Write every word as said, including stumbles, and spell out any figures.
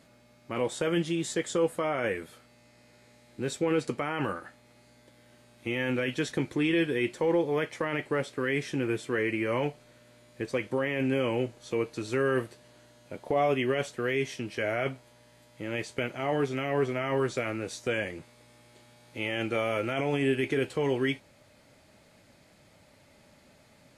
Model seven G six oh five. And this one is the Bomber. And I just completed a total electronic restoration of this radio. It's like brand new, so it deserved a quality restoration job. And I spent hours and hours and hours on this thing. And uh, not only did it get a total re